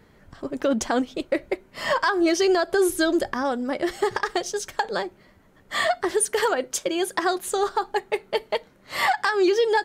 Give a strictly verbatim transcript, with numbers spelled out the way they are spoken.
I would go down here. I'm usually not the zoomed out. My I just got like I just got my titties out so hard. I'm usually not